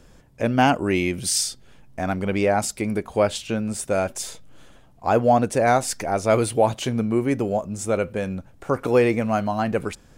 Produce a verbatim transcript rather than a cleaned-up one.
and Matt Reeves, and I'm going to be asking the questions that I wanted to ask as I was watching the movie, the ones that have been percolating in my mind ever since.